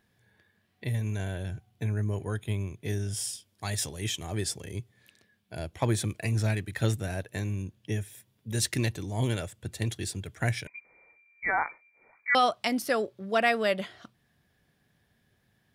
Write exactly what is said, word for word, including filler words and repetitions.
in uh, in remote working is isolation, obviously. Uh, probably some anxiety because of that, and if disconnected long enough, potentially some depression. Yeah. Well, and so what I would